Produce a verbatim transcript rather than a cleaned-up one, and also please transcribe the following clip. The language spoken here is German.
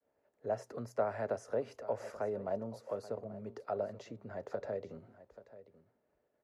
Lasst uns daher das Recht auf freie Meinungsäußerung mit aller Entschiedenheit verteidigen.